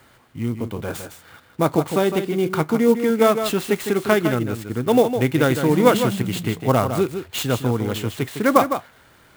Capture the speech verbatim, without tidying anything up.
いうことです。まあ、国際的に閣僚級が出席する会議なんですけれども、歴代総理は出席しておらず、岸田総理が出席すれば